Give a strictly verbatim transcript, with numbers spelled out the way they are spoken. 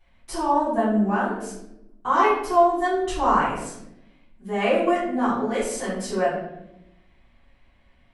told them once, I told them twice. They would not listen to it.